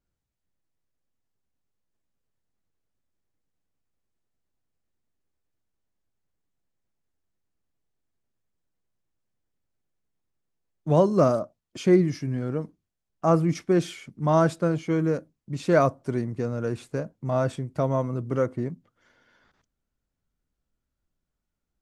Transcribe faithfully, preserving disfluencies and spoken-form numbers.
Valla şey düşünüyorum. Az üç beş maaştan şöyle bir şey attırayım kenara işte. Maaşın tamamını bırakayım.